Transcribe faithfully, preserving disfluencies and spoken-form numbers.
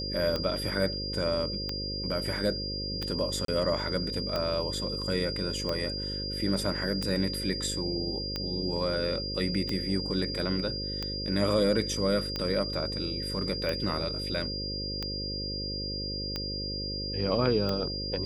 آه، بقى في حاجات آه، بقى في حاجات بتبقى قصيرة، حاجات بتبقى وثائقية كده شوية. في مثلا حاجات زي نتفليكس و... واي بي تي في وكل الكلام ده، انها غيرت شوية في الطريقة بتاعت الفرجة بتاعتنا على الافلام. هي اه هي يعني